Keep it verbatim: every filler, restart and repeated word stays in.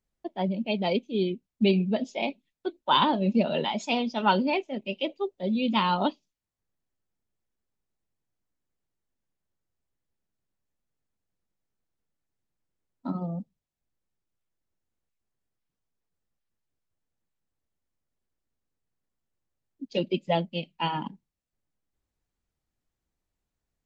tất cả những cái đấy thì mình vẫn sẽ tức quá rồi mình phải ở lại xem cho bằng hết rồi cái kết thúc là như nào á. Ờ, chủ tịch giờ kìa à.